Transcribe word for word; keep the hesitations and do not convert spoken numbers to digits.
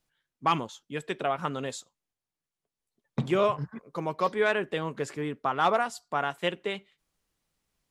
Vamos, yo estoy trabajando en eso. Yo, como copywriter, tengo que escribir palabras para hacerte